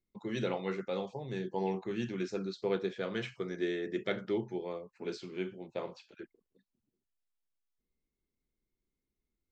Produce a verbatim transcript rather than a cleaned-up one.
Au Covid, alors moi j'ai pas d'enfant, mais pendant le Covid où les salles de sport étaient fermées, je prenais des, des packs d'eau pour, euh, pour les soulever, pour me faire un petit peu d'effort.